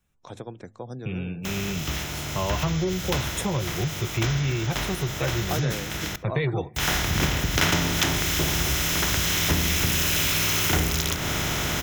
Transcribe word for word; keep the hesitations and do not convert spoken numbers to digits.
가져가면 될까 환전을? 음, 음. 어, 항공권 합쳐가지고 그 비행기 합쳐서 따지면 아, 네. 아, 빼고. 아,